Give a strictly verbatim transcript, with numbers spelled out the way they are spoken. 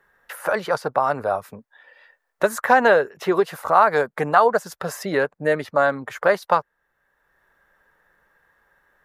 völlig aus der Bahn werfen. Das ist keine theoretische Frage. Genau das ist passiert, nämlich meinem Gesprächspartner